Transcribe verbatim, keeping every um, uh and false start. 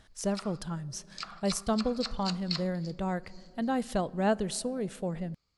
Several times I stumbled upon him there in the dark, and I felt rather sorry for him.